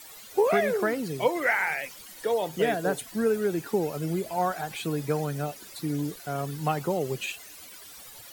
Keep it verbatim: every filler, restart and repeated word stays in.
Woo! Pretty crazy. All right. Go on, people. Yeah, that's really, really cool. I mean, we are actually going up to um, my goal, which